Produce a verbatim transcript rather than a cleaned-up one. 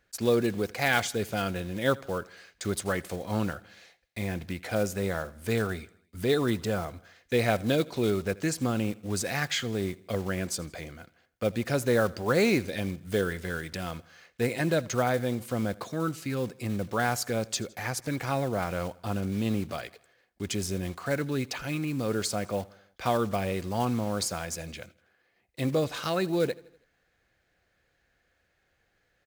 It's loaded with cash they found in an airport to its rightful owner. And because they are very, very dumb, they have no clue that this money was actually a ransom payment. But because they are brave and very, very dumb, they end up driving from a cornfield in Nebraska to Aspen, Colorado on a mini bike, which is an incredibly tiny motorcycle powered by a lawnmower-size engine. In both Hollywood